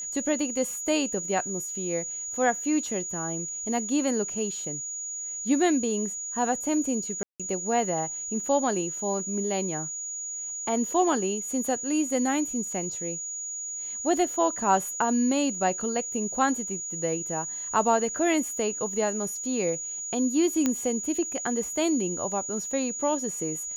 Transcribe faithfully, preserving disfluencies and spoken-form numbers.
to predict the state of the atmosphere for a future time and a given location. Human beings have attempted to predict the weather informally for millennia, and formally since at least the nineteenth century. Weather forecasts are made by collecting quantitative data about the current state of the atmosphere and using scientific understanding of atmospheric processes